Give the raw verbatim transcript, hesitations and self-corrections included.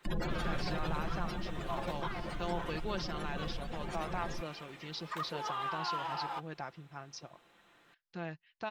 是要拉上去，然后等我回过神来的时候，到大四的时候已经是副社长了，当时我还是不会打乒乓球。对，但